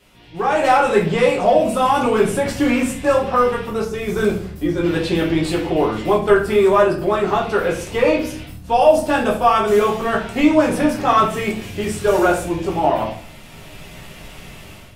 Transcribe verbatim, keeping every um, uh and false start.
Right out of the gate, holds on to win six two. He's still perfect for the season. He's into the championship quarters. one thirteen, he led as Blaine Hunter escapes, falls ten to five in the opener. He wins his Conti. He's still wrestling tomorrow.